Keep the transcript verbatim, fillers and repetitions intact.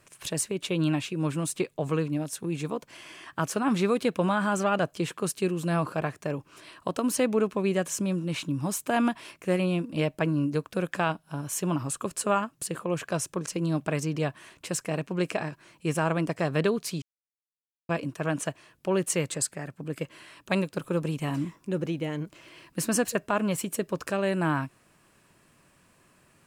v přesvědčení naší možnosti ovlivňovat svůj život a co nám v životě pomáhá zvládat těžkosti různého charakteru. O tom si budu povídat s mým dnešním hostem, kterým je paní doktorka Simona Hoskovcová, psycholožka z Policejního prezidia České republiky a je zároveň také vedoucí intervence Policie České republiky. Paní doktorko, dobrý den. Dobrý den. My jsme se před pár měsíci potkali na